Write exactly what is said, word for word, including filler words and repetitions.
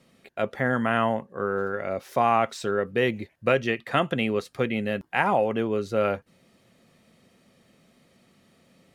a Paramount or a Fox or a big budget company was putting it out. It was a